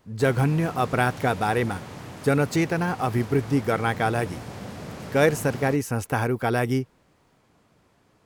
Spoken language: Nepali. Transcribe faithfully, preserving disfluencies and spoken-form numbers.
जघन्य अपराधका बारेमा जनचेतना अभिवृद्धि गर्नाका लागि गैर सरकारी संस्थाहरूका लागि